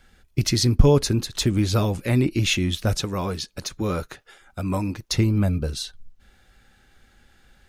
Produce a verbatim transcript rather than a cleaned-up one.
It is important to resolve any issues that arise at work among team members.